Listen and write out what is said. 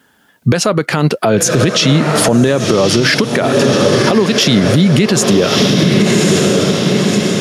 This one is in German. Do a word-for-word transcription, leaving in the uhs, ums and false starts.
Besser bekannt als Richie von der Börse Stuttgart. Hallo Richie, wie geht es dir?